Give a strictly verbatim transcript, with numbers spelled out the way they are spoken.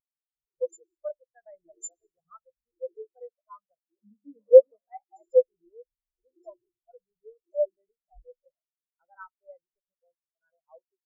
तो सुपर कितना टाइम लगेगा। तो यहाँ पे चीजें ऊपर एक काम करती है क्योंकि ये होता है ऐसे वीडियो जिन टॉपिक पर वीडियो ऑलरेडी पहले से है। अगर आपको एजुकेशन बना रहे हाउ टू